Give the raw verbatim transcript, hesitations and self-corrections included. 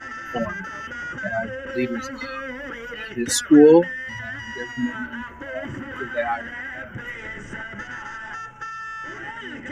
form. And I believe it's uh, his school and their commitment uh, to that.